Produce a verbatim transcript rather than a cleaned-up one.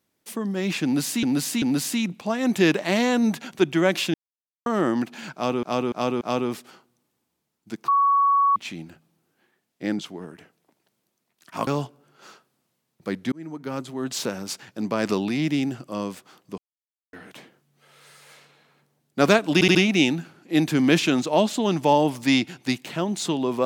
Formation, the seed, the seed, the seed planted, and the direction confirmed out of out of out of out of the teaching and His word. How? Well, by doing what God's word says, and by the leading of the Holy Spirit. Now, that leading into missions also involved the the counsel of